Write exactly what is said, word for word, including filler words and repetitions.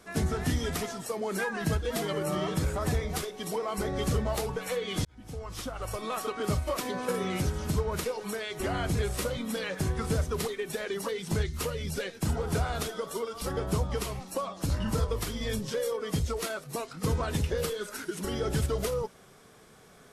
Things I did, wishing someone helped me, but they never did. I can't take it, will I make it to my older age? Before I'm shot up and locked up in a fucking cage. Lord help me, God me, save me, cause that's the way that daddy raised me crazy. You a die, nigga, pull the trigger, don't give a fuck. You rather be in jail than get your ass bucked. Nobody cares, it's me against the world.